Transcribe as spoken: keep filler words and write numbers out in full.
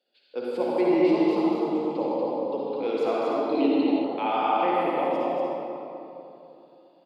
Heu, former des gens, ça prend du temps, donc heu, ça ça prend combien de temps? Ah, après, il faut pas